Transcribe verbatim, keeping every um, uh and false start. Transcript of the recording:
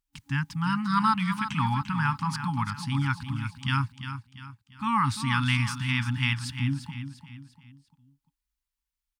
Men han hade ju förklarat det med att han skadat sin jaktolycka. Garcia läste även Eds bok.